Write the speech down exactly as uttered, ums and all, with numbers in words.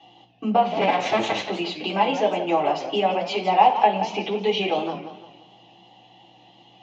Va fer els seus estudis primaris a Banyoles i el batxillerat a l'Institut de Girona.